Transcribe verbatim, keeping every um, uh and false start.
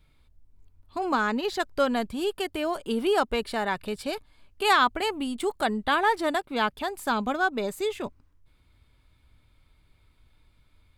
હું માની શકતો નથી કે તેઓ એવી અપેક્ષા રાખે છે કે આપણે બીજું કંટાળાજનક વ્યાખ્યાન સાંભળવા બેસીશું.